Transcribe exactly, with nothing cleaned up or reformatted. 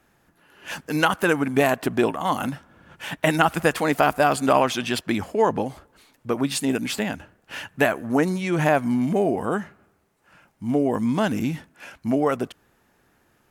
Not that it would be bad to build on, and not that that twenty-five thousand dollars would just be horrible, but we just need to understand that when you have more, more money, more of the